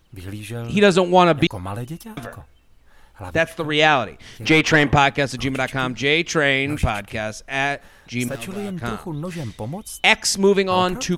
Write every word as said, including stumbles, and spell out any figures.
He doesn't want to be. That's the reality. J Train Podcast at gmail dot com. J Train Podcast at gmail dot com. X moving on to